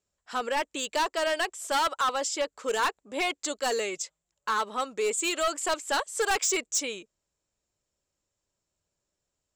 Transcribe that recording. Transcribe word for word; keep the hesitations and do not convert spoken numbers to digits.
हमरा टीकाकरणक सभ आवश्यक खुराक भेटि चुकल अछि। आब हम बेसी रोगसभसँ सुरक्षित छी।